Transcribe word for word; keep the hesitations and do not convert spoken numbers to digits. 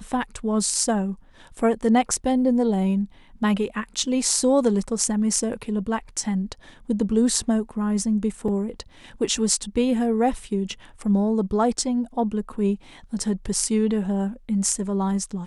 The fact was so, for at the next bend in the lane, Maggie actually saw the little semicircular black tent with the blue smoke rising before it, which was to be her refuge from all the blighting obloquy that had pursued her in civilized life.